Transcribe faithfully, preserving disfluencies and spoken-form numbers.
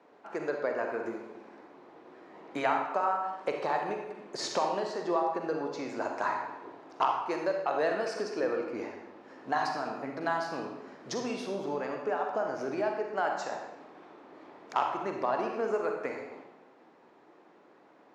के अंदर पैदा कर दी। ये आपका एकेडमिक स्ट्रांगनेस है जो आपके अंदर वो चीज़ लाता है। आपके अंदर अवेयरनेस किस लेवल की है, नेशनल इंटरनेशनल जो भी इशूज़ हो रहे हैं उन पे आपका नज़रिया कितना अच्छा है, आप कितनी बारीक नज़र रखते हैं।